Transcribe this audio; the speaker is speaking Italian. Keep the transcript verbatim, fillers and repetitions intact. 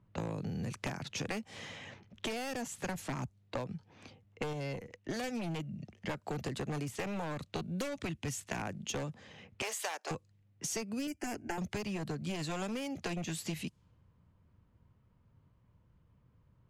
nel carcere, che era strafatto. Eh, Lamine, racconta il giornalista, è morto dopo il pestaggio, che è stato seguito da un periodo di isolamento ingiustificato